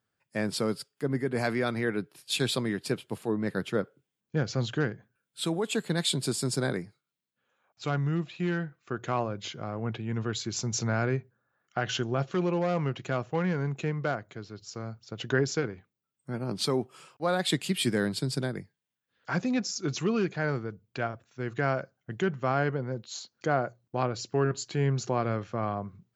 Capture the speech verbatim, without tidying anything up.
And so it's going to be good to have you on here to share some of your tips before we make our trip. Yeah, sounds great. So what's your connection to Cincinnati? So I moved here for college. I uh, went to University of Cincinnati. I actually left for a little while, moved to California, and then came back because it's uh, such a great city. Right on. So what actually keeps you there in Cincinnati? I think it's it's really kind of the depth. They've got a good vibe, and it's got a lot of sports teams, a lot of um,